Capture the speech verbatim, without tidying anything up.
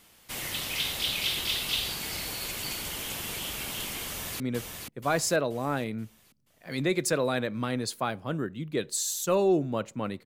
I mean, if, if I set a line, I mean, they could set a line at minus five hundred. You'd get so much money